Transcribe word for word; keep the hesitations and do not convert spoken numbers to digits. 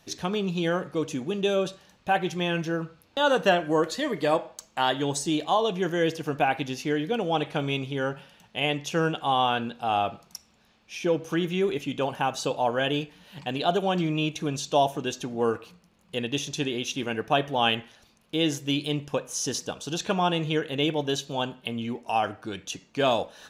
Just come in here, go to Windows, Package Manager. Now that that works, here we go. Uh, you'll see all of your various different packages here. You're going to want to come in here and turn on uh, Show Preview if you don't have so already. And the other one you need to install for this to work, in addition to the H D render pipeline, is the input system. So just come on in here, enable this one, and you are good to go.